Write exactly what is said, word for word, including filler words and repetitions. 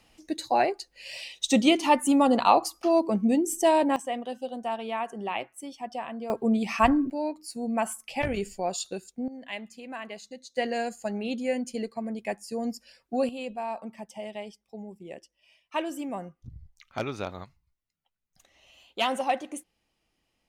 betreut. Studiert hat Simon in Augsburg und Münster. Nach seinem Referendariat in Leipzig hat er an der Uni Hamburg zu Must-Carry-Vorschriften, einem Thema an der Schnittstelle von Medien, Telekommunikations-, Urheber- und Kartellrecht promoviert. Hallo Simon. Hallo Sarah. Ja, unser heutiges